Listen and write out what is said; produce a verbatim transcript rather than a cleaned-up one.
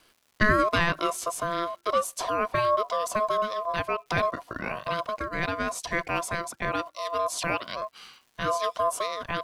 And that is to say, it is terrifying to do something that you've never done before, and I think a lot of us talk ourselves out of even starting. As you can see, I